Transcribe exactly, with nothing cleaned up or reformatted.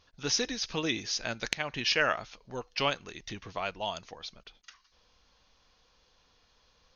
The city's police and the county sheriff work jointly to provide law enforcement.